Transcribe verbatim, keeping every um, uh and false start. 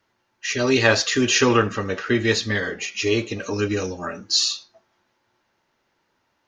Shelley has two children from a previous marriage, Jake and Olivia Lawrence.